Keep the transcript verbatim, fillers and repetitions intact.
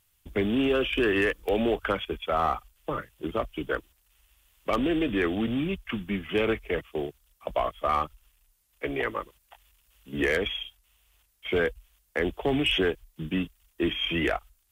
When you share or more cassettes are fine, it's up to them. But maybe there we need to be very careful about our environment. Yes, say and come share be a seer.